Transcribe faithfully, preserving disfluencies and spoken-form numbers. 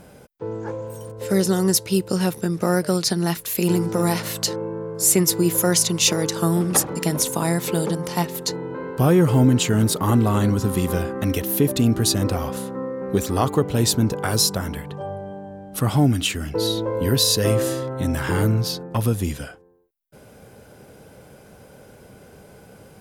For as long as people have been burgled and left feeling bereft, since we first insured homes against fire, flood and theft. Buy your home insurance online with Aviva and get fifteen percent off, with lock replacement as standard. For home insurance, you're safe in the hands of Aviva.